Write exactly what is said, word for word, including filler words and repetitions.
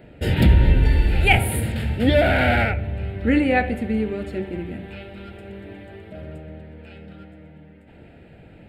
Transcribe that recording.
Yes! Yeah! Really happy to be a world champion again.